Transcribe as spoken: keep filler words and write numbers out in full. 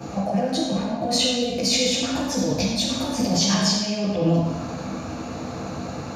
これはちょっと方向性を入れて就職活動転職活動し始めようと思